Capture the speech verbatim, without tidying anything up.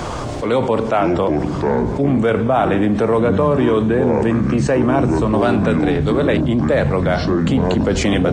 Le ho portato un verbale di interrogatorio del ventisei marzo novantatré dove lei interroga Chicchi Pacini Battisti.